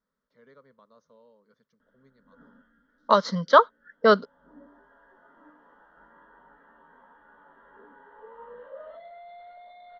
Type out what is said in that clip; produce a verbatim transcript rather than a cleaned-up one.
괴리감이 많아서 요새 좀 고민이 많아. 아, 진짜? 야, 너-